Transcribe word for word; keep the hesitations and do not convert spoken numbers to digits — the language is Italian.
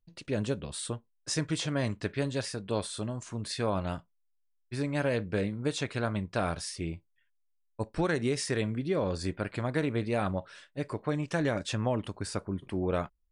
ti piangi addosso. Semplicemente piangersi addosso non funziona. Bisognerebbe, invece che lamentarsi, oppure di essere invidiosi, perché magari vediamo, ecco, qua in Italia c'è molto questa cultura,